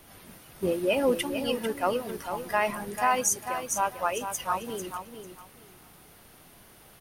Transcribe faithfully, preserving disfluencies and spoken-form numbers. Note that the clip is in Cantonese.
爺爺好鍾意去九龍塘界限街食油炸鬼炒麵